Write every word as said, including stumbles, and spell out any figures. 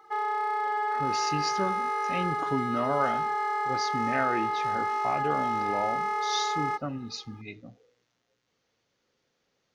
Her sister Tengku Nora was married to her father-in-law Sultan Ismail.